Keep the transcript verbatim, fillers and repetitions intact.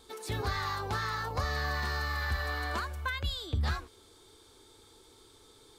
좋아.